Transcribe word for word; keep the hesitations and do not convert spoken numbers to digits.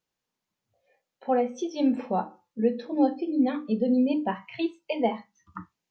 Pour la sixième fois, le tournoi féminin est dominé par Chris Evert.